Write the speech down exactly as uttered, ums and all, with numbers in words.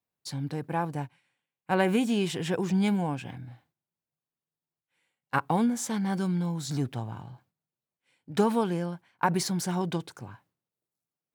Som, to je pravda, ale vidíš, že už nemôžem. A on sa nado mnou zľutoval. Dovolil, aby som sa ho dotkla.